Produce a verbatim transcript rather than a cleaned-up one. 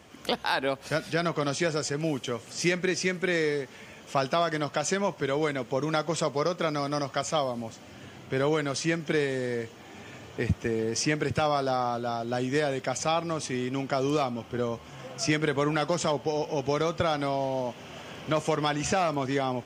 Claro. Ya, ya nos conocías hace mucho. Siempre, siempre faltaba que nos casemos, pero bueno, por una cosa o por otra no, no nos casábamos. Pero bueno, siempre, este, siempre estaba la, la, la idea de casarnos y nunca dudamos, pero siempre por una cosa o, o por otra no, no formalizábamos, digamos.